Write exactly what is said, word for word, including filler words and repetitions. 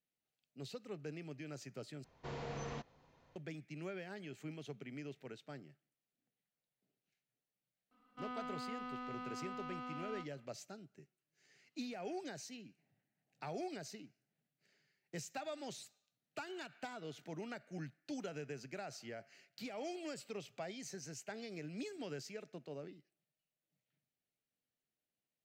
Nosotros venimos de una situación. veintinueve años fuimos oprimidos por España. No cuatrocientos, pero trescientos veintinueve ya es bastante. Y aún así, aún así, estábamos tan atados por una cultura de desgracia que aún nuestros países están en el mismo desierto todavía.